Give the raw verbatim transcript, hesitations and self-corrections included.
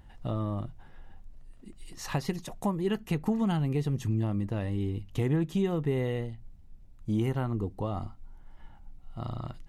어, 사실 조금 이렇게 구분하는 게 좀 중요합니다. 이 개별 기업의 이해라는 것과 어,